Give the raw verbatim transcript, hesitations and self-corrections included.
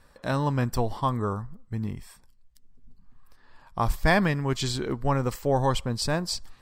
elemental hunger beneath. Uh, famine, which is one of the four horsemen sense,